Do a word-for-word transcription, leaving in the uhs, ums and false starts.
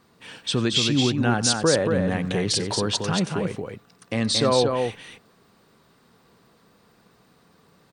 so that so she that would she not would spread, spread, in that in case, case, of course, of course typhoid. typhoid. And so, and so